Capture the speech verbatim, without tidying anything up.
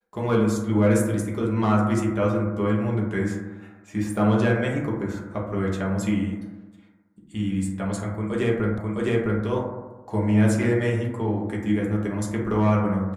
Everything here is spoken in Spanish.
como de los lugares turísticos más visitados en todo el mundo. Entonces, si estamos ya en México, pues aprovechamos y, y visitamos Cancún. Oye, de pronto, oye, de pronto comida así de México que tú digas, no tenemos que probar, bueno,